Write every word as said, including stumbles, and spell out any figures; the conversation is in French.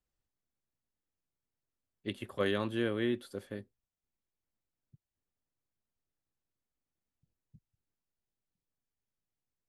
Et qui croyait en Dieu, oui, tout à fait.